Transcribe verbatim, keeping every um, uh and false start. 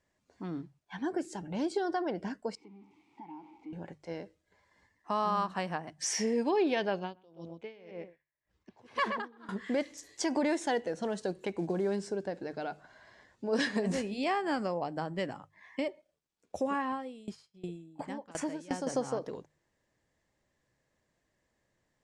うん、山口さんも練習のために抱っこしてみたらって言われて、はあ、うん、はいはい。すごい嫌だなと思って、めっちゃゴリ押しされてる。その人結構ゴリ押しするタイプだから。もう嫌なのはなんでな？え、怖いし、なんか嫌だなってこと。